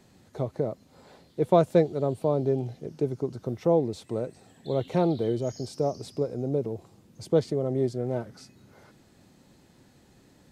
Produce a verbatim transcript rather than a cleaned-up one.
cock up. If I think that I'm finding it difficult to control the split, what I can do is I can start the split in the middle, especially when I'm using an axe.